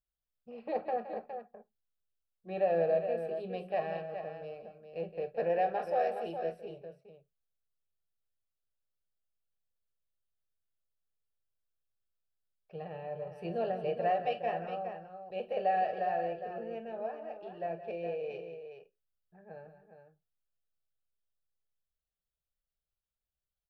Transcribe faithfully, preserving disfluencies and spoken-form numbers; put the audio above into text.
Mira, de verdad que sí, y Mecano también, este, pero era más suavecito, sí. Claro, sí, no, las letras de Mecano, viste, la, la de Cruz de Navarra y la que, ajá,